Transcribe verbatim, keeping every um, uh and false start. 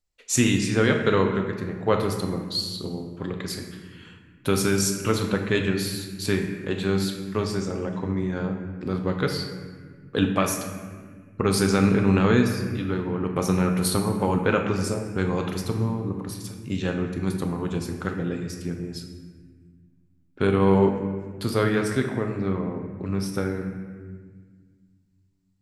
Sí, sí sabía, pero creo que tiene cuatro estómagos, o por lo que sé. Entonces resulta que ellos, sí, ellos procesan la comida, las vacas, el pasto. Procesan en una vez y luego lo pasan al otro estómago para volver a procesar, luego a otro estómago lo procesan y ya el último estómago ya se encarga de la digestión y eso. Pero, ¿tú sabías que cuando uno está...